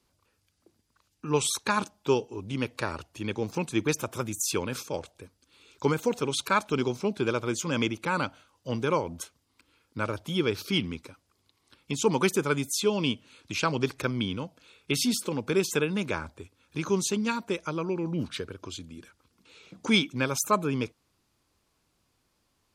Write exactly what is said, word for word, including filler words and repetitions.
Lo scarto di McCarthy nei confronti di questa tradizione è forte, come è forte lo scarto nei confronti della tradizione americana on the road, narrativa e filmica. Insomma, queste tradizioni, diciamo, del cammino esistono per essere negate, riconsegnate alla loro luce, per così dire. Qui, nella strada di McCarthy,